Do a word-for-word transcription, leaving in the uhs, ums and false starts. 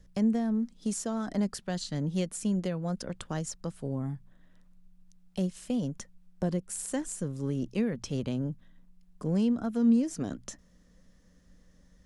In them, he saw an expression he had seen there once or twice before, a faint but excessively irritating gleam of amusement.